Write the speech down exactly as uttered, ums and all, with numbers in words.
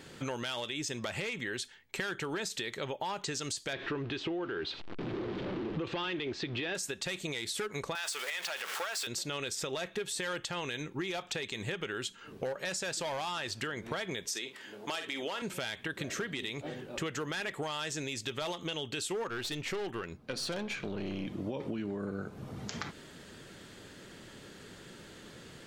abnormalities in behaviors characteristic of autism spectrum disorders. The findings suggest that taking a certain class of antidepressants known as selective serotonin reuptake inhibitors, or S S R Is, during pregnancy might be one factor contributing to a dramatic rise in these developmental disorders in children. Essentially, what we were